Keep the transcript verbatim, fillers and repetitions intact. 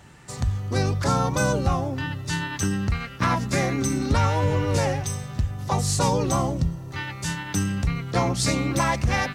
will come along. I've been lonely for so long. Don't seem like happy.